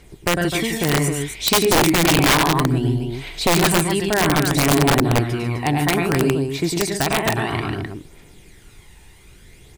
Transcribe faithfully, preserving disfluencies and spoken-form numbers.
But the truth is, she's been coming out on me. She has a deeper understanding than I do, and frankly, she's just better than I am.